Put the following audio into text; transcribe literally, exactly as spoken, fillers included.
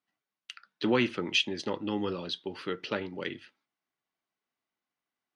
The wave function is not normalizable for a plane wave.